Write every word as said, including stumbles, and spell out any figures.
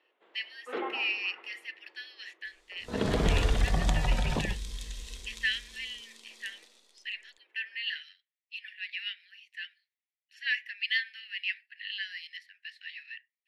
Debo decir que, que se ha portado bastante, bastante bien. Una que otra vez sí, pero estábamos en, estábamos, salimos a comprar un helado y nos lo llevamos y estábamos, tú sabes, caminando, veníamos con el helado y en eso empezó a llover.